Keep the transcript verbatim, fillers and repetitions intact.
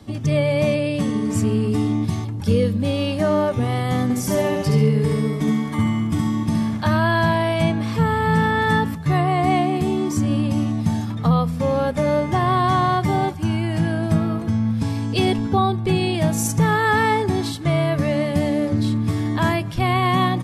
Daisy, give me your answer too. I'm half crazy, all for the love of you. It won't be a stylish marriage, I can't